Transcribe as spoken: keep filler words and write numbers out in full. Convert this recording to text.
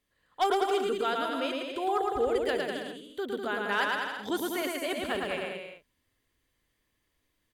اور ان کی دکانوں میں توڑ پھوڑ کر دی تو دکاندار غصے سے بھر گئے۔